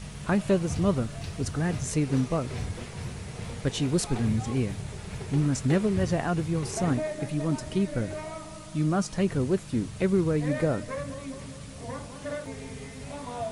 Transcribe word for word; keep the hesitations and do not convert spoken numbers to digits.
Highfeather's mother was glad to see them both, but she whispered in his ear, "You must never let her out of your sight if you want to keep her. You must take her with you everywhere you go."